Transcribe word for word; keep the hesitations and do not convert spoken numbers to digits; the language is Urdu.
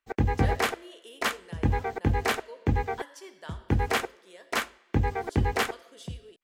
جب میں نے ایک ناریل ناریل کو اچھے دام پر فروخت کیا تو مجھے بہت خوشی ہوئی.